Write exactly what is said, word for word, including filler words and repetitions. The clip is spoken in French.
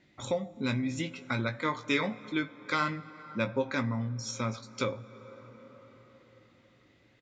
Il apprend la musique à l'accordéon au Club Cannes La Boca Monserrato.